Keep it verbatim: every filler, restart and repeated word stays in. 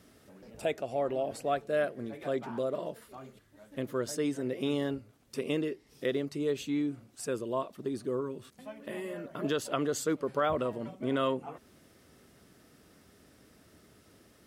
take a hard loss like that when you've played your butt off, and for a season to end, to end it at M T S U says a lot for these girls, and I'm just I'm just super proud of them, you know.